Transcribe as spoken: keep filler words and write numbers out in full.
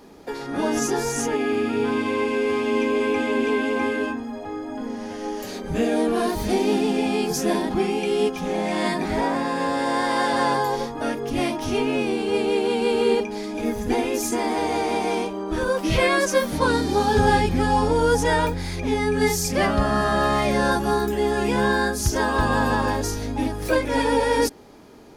Was asleep. There are things that we can have but can't keep. If they say, who cares if one more light goes out in the sky of a million stars? It flickers.